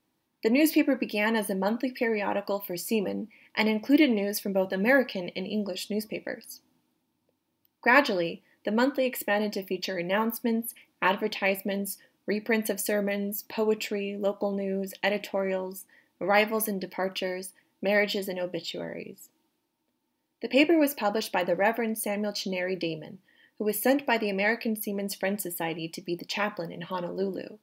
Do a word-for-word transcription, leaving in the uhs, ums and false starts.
The newspaper began as a monthly periodical for seamen and included news from both American and English newspapers. Gradually, the monthly expanded to feature announcements, advertisements, reprints of sermons, poetry, local news, editorials, arrivals and departures, marriages, and obituaries. The paper was published by the Reverend Samuel Chinnery Damon, who was sent by the American Seamen's Friends Society to be the chaplain in Honolulu.